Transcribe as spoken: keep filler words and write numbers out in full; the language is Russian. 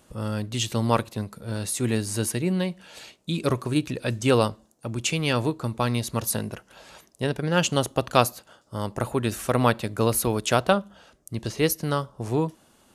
диджитал-маркетинг с Юлией Зацариной и руководитель отдела обучения в компании Smart Center. Я напоминаю, что у нас подкаст проходит в формате голосового чата непосредственно в